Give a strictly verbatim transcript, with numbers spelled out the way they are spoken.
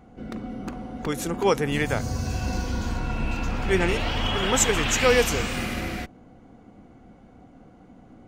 こいつの子を手に入れたい。え、何？もしかして違うやつ？